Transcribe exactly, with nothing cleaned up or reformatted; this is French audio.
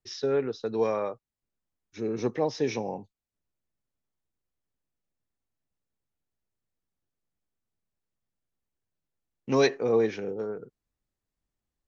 seul, ça doit. Je, je plains ces gens, hein. Oui, oui, oui, je,